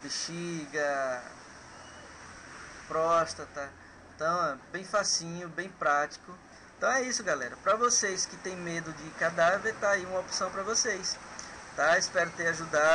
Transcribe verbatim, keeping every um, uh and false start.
bexiga, próstata. Então é bem facinho, bem prático. Então é isso, galera. Para vocês que tem medo de cadáver, tá aí uma opção para vocês, tá? Espero ter ajudado.